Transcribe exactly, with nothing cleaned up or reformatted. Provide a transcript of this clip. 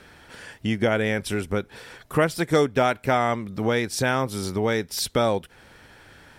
you've got answers. But Crestaco dot com, the way it sounds is the way it's spelled.